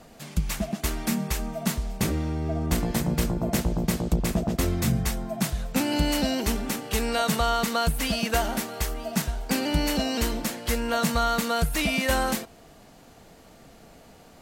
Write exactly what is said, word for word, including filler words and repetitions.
Mamacita, mmm, que la mamacita.